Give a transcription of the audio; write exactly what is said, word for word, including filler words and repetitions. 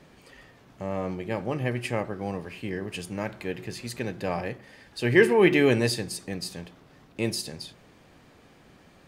Um, we got one heavy chopper going over here, which is not good because he's going to die. So here's what we do in this in instant. instance.